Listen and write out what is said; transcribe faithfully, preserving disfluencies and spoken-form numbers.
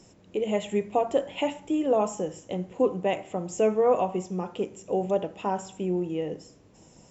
it has reported hefty losses and pulled back from several of its markets over the past few years